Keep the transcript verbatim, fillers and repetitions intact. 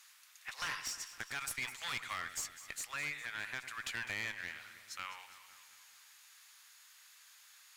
At last! I've got us the employee cards. It's late and I have to return to Andrea, so...